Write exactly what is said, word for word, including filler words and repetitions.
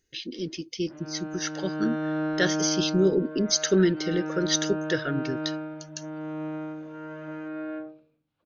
Entitäten zugesprochen, dass es sich nur um instrumentelle Konstrukte handelt.